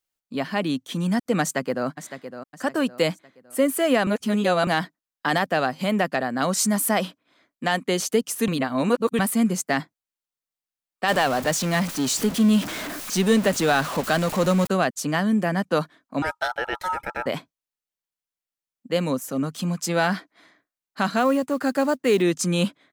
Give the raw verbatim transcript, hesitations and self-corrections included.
やはり気になってましたけど、かといって先生やムキョニ側があなたは変だから直しなさいなんて指摘するみら思いませんでした。ただ私が自主的に自分たちは他の子供とは違うんだなと思って。でもその気持ちは母親と関わっているうちに